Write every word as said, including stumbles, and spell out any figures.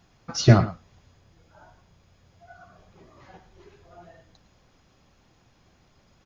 tiens